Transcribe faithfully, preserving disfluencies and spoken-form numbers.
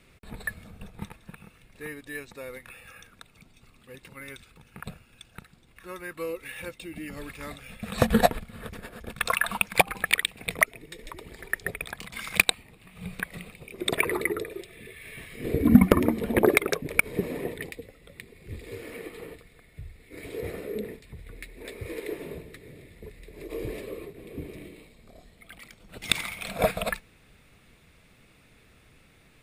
David Diaz Diving, May twentieth. Donate boat, F two D Harbortown.